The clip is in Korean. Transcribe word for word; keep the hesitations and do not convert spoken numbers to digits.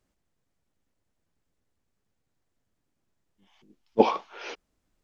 너,